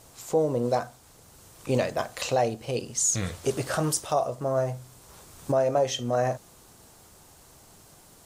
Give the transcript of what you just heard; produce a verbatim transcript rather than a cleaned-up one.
forming that, you know, that clay piece, mm. it becomes part of my my emotion, my